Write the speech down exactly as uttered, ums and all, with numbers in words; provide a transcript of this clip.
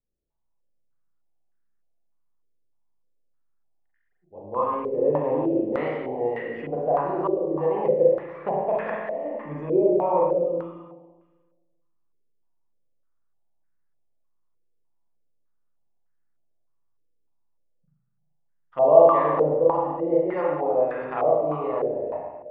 والله كلام جميل ماشي. ن- شو بس عايزين نظبط ميزانية. ميزانية الأول برضه. خلاص يعني انت بتظبط الدنيا كده وتعرفني